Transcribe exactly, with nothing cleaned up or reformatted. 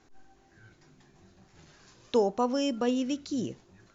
топовые боевики